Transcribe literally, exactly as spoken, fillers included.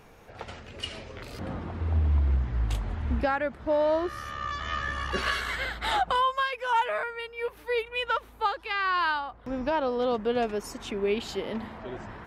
Got her pulse. Oh my god, Herman, you freaked me the fuck out. We've got a little bit of a situation.